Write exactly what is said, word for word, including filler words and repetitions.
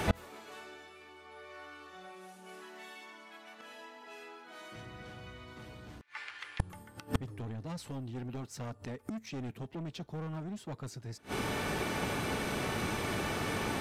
Victoria'da son yirmi dört saatte üç yeni toplum içi koronavirüs vakası tespit.